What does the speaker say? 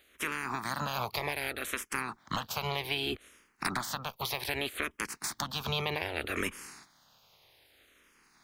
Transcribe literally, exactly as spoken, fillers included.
Milého věrného kamaráda se stal mlčenlivý a do sebe uzavřený chlapec s podivnými náladami.